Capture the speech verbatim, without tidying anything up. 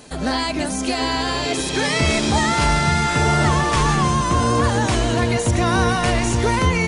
Like a skyscraper, like a skyscraper.